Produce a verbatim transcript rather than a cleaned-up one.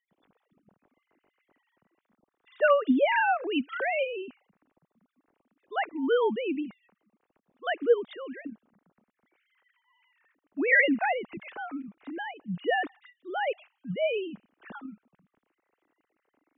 So yeah, we pray. Like little babies. Like little children. We're invited to come tonight just like they come.